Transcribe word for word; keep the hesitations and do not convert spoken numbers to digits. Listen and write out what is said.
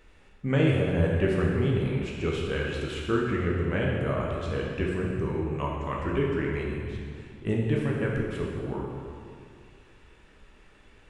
may have had different meanings, just as the scourging of the man-god has had different, though not contradictory, meanings in different epochs of the world.